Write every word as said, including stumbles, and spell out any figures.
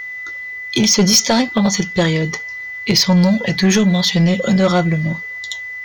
Il se distingue pendant cette période, et son nom est toujours mentionné honorablement.